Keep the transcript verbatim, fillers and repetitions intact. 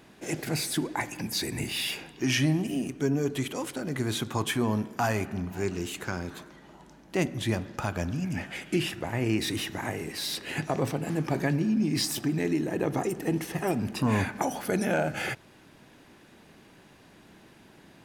Etwas zu eigensinnig. Genie benötigt oft eine gewisse Portion Eigenwilligkeit. Denken Sie an Paganini. Ich weiß, ich weiß. Aber von einem Paganini ist Spinelli leider weit entfernt. Hm. Auch wenn er...